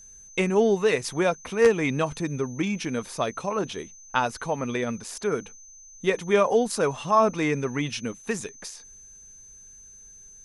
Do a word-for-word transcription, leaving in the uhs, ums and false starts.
In all this, we are clearly not in the region of psychology, as commonly understood, yet we are also hardly in the region of physics.